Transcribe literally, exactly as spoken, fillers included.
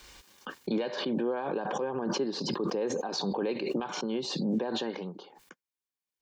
Il attribua la première moitié de cette hypothèse à son collègue Martinus Beijerinck.